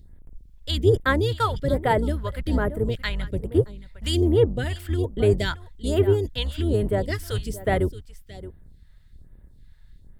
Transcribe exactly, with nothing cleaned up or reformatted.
ఇది అనేక ఉపరకాల్లో ఒకటి మాత్రమే అయినప్పటికీ, దీనిని బర్డ్ ఫ్లూ లేదా ఏవియన్ ఇన్ఫ్లుఎంజాగా సూచిస్తారు.